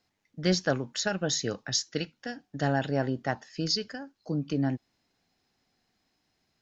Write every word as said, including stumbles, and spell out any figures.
Des de l'observació estricta de la realitat física continental.